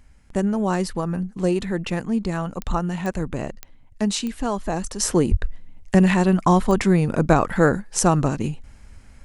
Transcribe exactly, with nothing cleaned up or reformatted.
Then the wise woman laid her gently down upon the heather bed, and she fell fast asleep, and had an awful dream about her somebody.